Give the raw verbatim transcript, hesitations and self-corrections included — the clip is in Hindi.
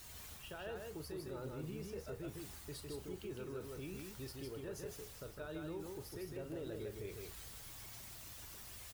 शायद उसे गांधी जी से अधिक इस टोपी की जरूरत थी, जिसकी वजह से सरकारी लोग उससे डरने लगे थे।